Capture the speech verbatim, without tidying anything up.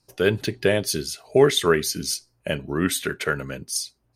authentic dances, horse races, and rooster tournaments.